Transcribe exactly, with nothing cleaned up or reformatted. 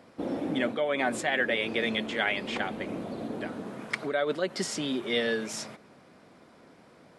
you know, going on Saturday and getting a giant shopping done. What I would like to see is